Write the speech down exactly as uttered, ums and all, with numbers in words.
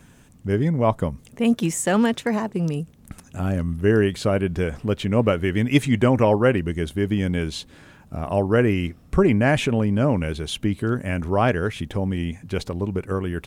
Vivian, welcome. Thank you so much for having me. I am very excited to let you know about Vivian, if you don't already, because Vivian is uh, already pretty nationally known as a speaker and writer. She told me just a little bit earlier